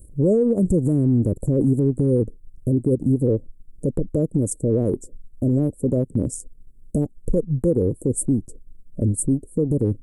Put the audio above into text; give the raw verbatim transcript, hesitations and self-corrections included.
Woe unto them that call evil good, and good evil, that put darkness for light, and light for darkness, that put bitter for sweet, and sweet for bitter.